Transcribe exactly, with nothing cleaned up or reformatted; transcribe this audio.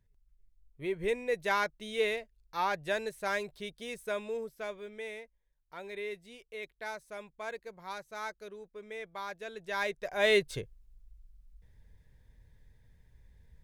विभिन्न जातीय आ जनसाङ्ख्यिकी समूहसबमे अङ्ग्रेजी एक टा सम्पर्क भाषाक रूपमे बाजल जाइत अछि।